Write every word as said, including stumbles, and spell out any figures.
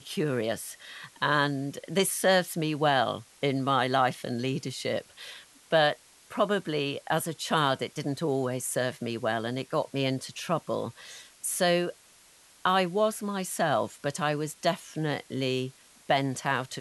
curious, and this serves me well in my life and leadership. But probably as a child, it didn't always serve me well, and it got me into trouble. So I was myself, but I was definitely bent out